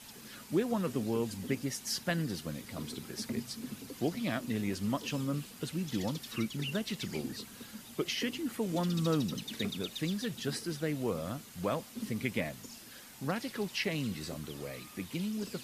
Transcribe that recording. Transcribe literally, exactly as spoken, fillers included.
We're one of the world's biggest spenders when it comes to biscuits, forking out nearly as much on them as we do on fruit and vegetables. But should you for one moment think that things are just as they were, well, think again. Radical change is underway, beginning with the